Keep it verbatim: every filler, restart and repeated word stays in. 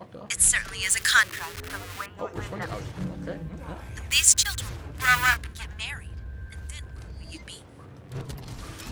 It certainly is a contrast from the way you live now. Okay. These children grow up and get married, and then what will you be?